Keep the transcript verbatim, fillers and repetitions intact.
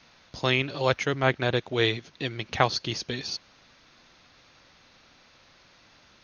Plane electromagnetic wave in Minkowski space.